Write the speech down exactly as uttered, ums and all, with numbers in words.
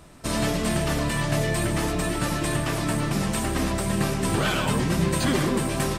Round two.